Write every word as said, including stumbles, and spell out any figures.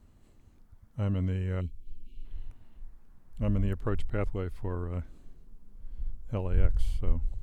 I'm in the uh, I'm in the approach pathway for uh, L A X, so